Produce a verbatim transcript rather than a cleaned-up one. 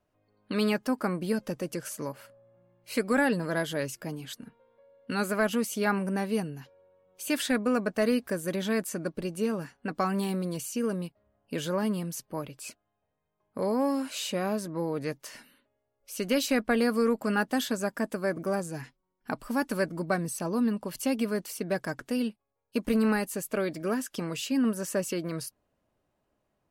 Меня током бьет от этих слов. Фигурально выражаясь, конечно. Но завожусь я мгновенно. Севшая была батарейка заряжается до предела, наполняя меня силами и желанием спорить. «О, сейчас будет». Сидящая по левую руку Наташа закатывает глаза, обхватывает губами соломинку, втягивает в себя коктейль и принимается строить глазки мужчинам за соседним столом.